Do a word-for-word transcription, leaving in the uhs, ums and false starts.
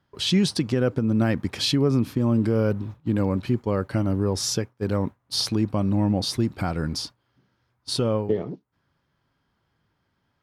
She used to get up in the night because she wasn't feeling good. You know, when people are kind of real sick, they don't sleep on normal sleep patterns. So yeah.